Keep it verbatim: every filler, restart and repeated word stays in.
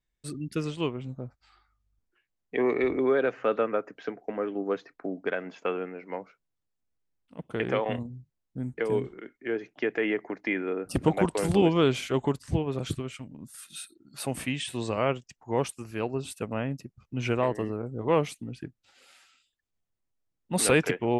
Não tens as luvas, não é? Eu, eu, eu era fã de andar tipo, sempre com umas luvas tipo, grandes, estás a ver, nas mãos. Ok, eu Então não não entendo. eu, eu acho que até ia curtir de Tipo, eu andar com curto de as luvas. luvas, eu curto de luvas, acho que luvas são, são fixe de usar, tipo, gosto de vê-las também, tipo, no geral, estás Uhum. a ver? Eu gosto, mas tipo, não sei, Ok. tipo,